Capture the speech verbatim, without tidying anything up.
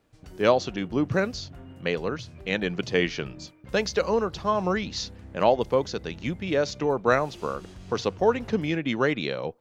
They also do blueprints, mailers, and invitations. Thanks to owner Tom Reese and all the folks at the U P S Store Brownsburg for supporting community radio